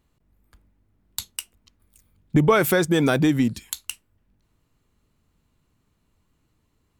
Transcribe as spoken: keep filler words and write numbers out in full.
The boy first name na David.